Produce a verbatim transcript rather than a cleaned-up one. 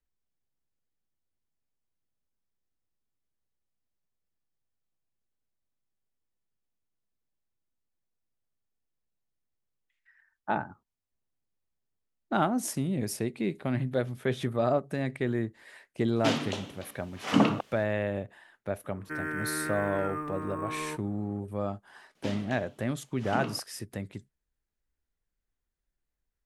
Ah, não, sim, eu sei que quando a gente vai para um festival tem aquele, aquele lado que a gente vai ficar muito tempo em pé, vai ficar muito tempo no sol, pode levar chuva, tem, é, tem os cuidados que se tem que